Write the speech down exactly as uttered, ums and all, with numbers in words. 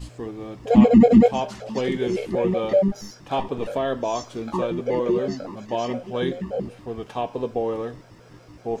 for the top, top plate is for the top of the firebox inside the boiler. And the bottom plate is for the top of the boiler.